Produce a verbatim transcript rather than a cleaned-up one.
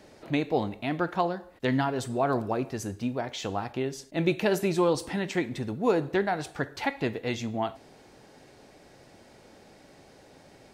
Maple and amber color. They're not as water white as the dewaxed shellac is. And because these oils penetrate into the wood, they're not as protective as you want.